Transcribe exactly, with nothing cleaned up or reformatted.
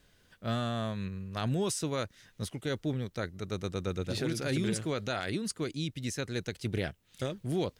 Амосова, насколько я помню, так, да-да-да-да-да, улица Аюнского, да, Аюнского и пятьдесят лет октября. А? Вот.